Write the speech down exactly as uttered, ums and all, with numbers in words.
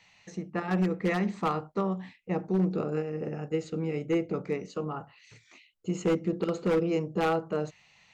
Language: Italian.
universitario che hai fatto e appunto eh, adesso mi hai detto che insomma ti sei piuttosto orientata